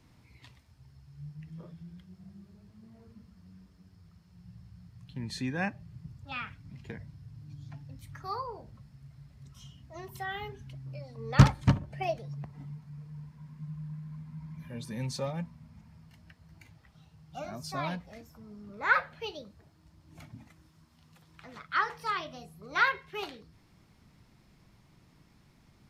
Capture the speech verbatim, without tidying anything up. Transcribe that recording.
Can you see that? Yeah. Okay. It's cool. Inside is not pretty. There's the inside. Inside outside is not pretty. And the outside is not pretty.